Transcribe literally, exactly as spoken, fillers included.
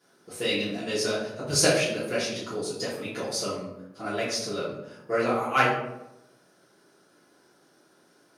the thing, and, and there's a, a perception that flesh eater courts have definitely got some kind of legs to them. Whereas I, I